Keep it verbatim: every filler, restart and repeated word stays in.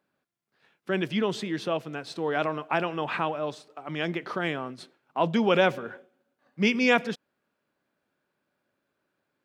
Friend, if you don't see yourself in that story, I don't know, I don't know how else. I mean, I can get crayons. I'll do whatever. Meet me after